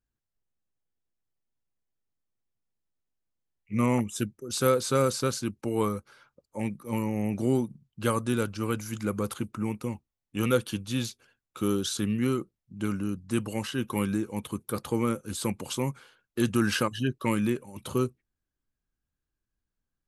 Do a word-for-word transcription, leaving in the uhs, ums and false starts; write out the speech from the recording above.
Non, c'est ça, ça, ça, c'est pour euh, en, en gros garder la durée de vie de la batterie plus longtemps. Il y en a qui disent que c'est mieux de le débrancher quand il est entre quatre-vingts et cent pour cent et de le charger quand il est entre